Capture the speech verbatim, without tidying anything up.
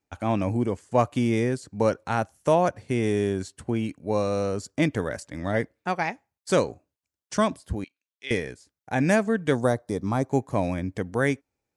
I don't know who the fuck he is, but I thought his tweet was interesting, right? Okay. So, Trump's tweet is, I never directed Michael Cohen to break